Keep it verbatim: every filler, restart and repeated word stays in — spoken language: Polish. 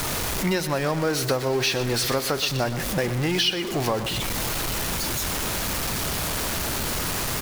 Nieznajomy zdawał się nie zwracać nań najmniejszej uwagi.